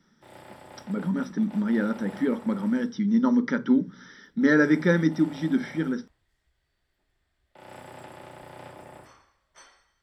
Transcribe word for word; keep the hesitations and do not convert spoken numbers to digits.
Ma grand-mère s'était mariée à la hâte avec lui, alors que ma grand-mère était une énorme cato. Mais elle avait quand même été obligée de fuir l'Espagne.